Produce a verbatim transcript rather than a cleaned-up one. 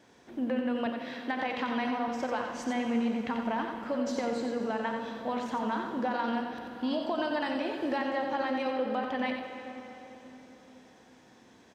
दोनदोंमोन नाथाय थांनाय हराव सोरबा सिनाय मोनि दुथांफ्रा खोमसियाव सुजुग्लाना अर सावना गालाङो। मख'नो गोनांदि गान्जा फालांगियाव लोब्बा थानाय